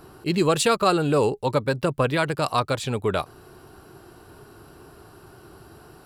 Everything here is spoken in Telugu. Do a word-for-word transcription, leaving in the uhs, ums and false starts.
ఇది వర్షాకాలంలో ఒక పెద్ద పర్యాటక ఆకర్షణ కూడా.